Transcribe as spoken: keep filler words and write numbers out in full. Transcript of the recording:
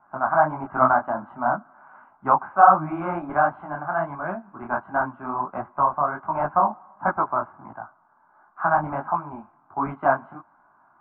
저는 하나님이 드러나지 않지만 역사 위에 일하시는 하나님을 우리가 지난주 에스더서를 통해서 살펴보았습니다. 하나님의 섭리, 보이지 않지만